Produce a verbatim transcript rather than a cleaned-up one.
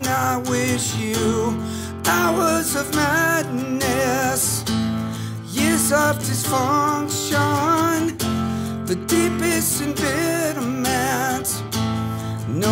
I wish you hours of madness, years of dysfunction, the deepest and bitterment.